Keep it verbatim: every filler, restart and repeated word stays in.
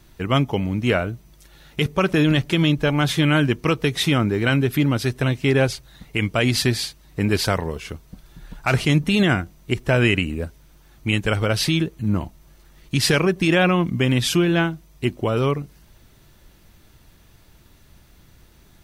el Banco Mundial, es parte de un esquema internacional de protección de grandes firmas extranjeras en países en desarrollo. Argentina está adherida, mientras Brasil no. Y se retiraron Venezuela, Ecuador